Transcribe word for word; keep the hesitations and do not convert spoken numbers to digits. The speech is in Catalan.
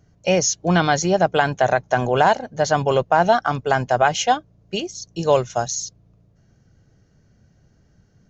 És una masia de planta rectangular desenvolupada en planta baixa, pis i golfes.